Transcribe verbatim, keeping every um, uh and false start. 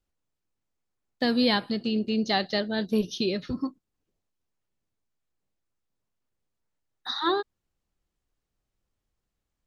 तभी आपने तीन तीन चार चार बार देखी है वो। हाँ